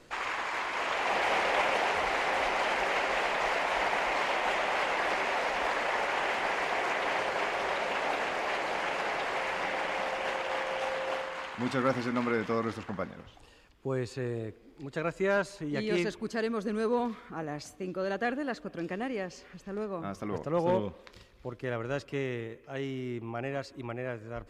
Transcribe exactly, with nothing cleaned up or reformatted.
Muchas gracias en nombre de todos nuestros compañeros. Pues eh, muchas gracias. Y, y aquí... os escucharemos de nuevo a las cinco de la tarde, las cuatro en Canarias. Hasta luego. Hasta luego. Hasta luego. Hasta luego. Porque la verdad es que hay maneras y maneras de dar